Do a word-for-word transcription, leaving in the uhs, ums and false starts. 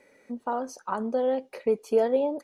Ebenfalls andere Kriterien